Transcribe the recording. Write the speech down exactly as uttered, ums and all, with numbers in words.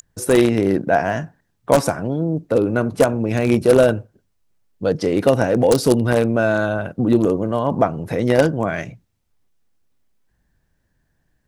thì đã có sẵn từ năm trăm mười hai gi-ga-bai trở lên, và chị có thể bổ sung thêm uh, dung lượng của nó bằng thẻ nhớ ngoài.